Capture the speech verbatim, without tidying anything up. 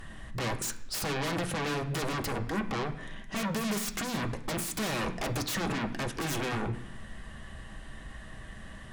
Books, so wonderfully given to the people, have been the strength and stay of the children of Israel.